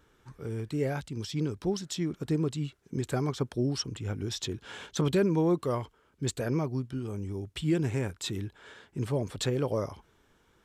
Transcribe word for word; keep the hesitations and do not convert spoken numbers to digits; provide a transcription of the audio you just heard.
Det er, de må sige noget positivt, og det må de Miss Danmark så bruge, som de har lyst til. Så på den måde gør Miss Danmark-udbyderen jo pigerne her til en form for talerør.